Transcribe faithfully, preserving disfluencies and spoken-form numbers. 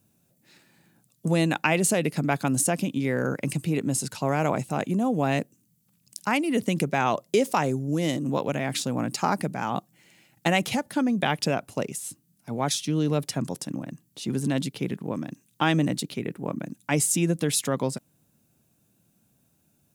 When I decided to come back on the second year and compete at Missus Colorado, I thought, you know what? I need to think about, if I win, what would I actually want to talk about? And I kept coming back to that place. I watched Julie Love Templeton win. She was an educated woman. I'm an educated woman. I see that there's struggles.